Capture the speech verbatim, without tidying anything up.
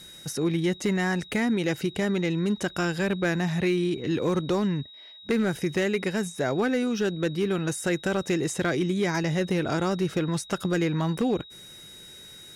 مسؤوليتنا الكاملة في كامل المنطقة غرب نهر الأردن بما في ذلك غزة، ولا يوجد بديل للسيطرة الإسرائيلية على هذه الأراضي في المستقبل المنظور.